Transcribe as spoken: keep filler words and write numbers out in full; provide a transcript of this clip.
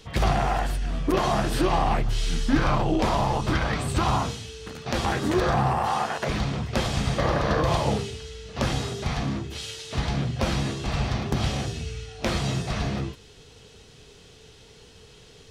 Cast was like you will be sunk. I pray arrow.